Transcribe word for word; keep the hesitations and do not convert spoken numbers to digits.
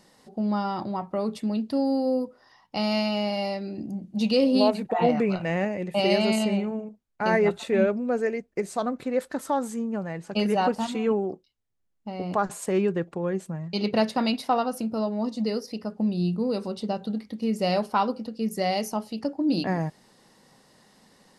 uma, um approach muito é, de guerrilha Love para bombing, ela. né? Ele fez assim É, um. Ah, eu te exatamente. amo, mas ele, ele só não queria ficar sozinho, né? Ele só queria curtir Exatamente. o, o É, passeio depois, né? ele praticamente falava assim, pelo amor de Deus, fica comigo, eu vou te dar tudo que tu quiser, eu falo o que tu quiser, só fica comigo. É.